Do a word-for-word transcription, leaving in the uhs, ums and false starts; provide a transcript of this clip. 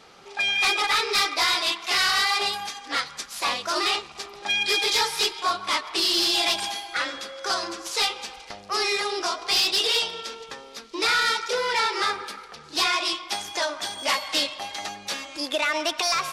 Tanta panna da leccare, ma sai com'è? Tutto ciò si può capire anche con sé. Un lungo pedigree, natura ma gli Aristogatti. Di grande classe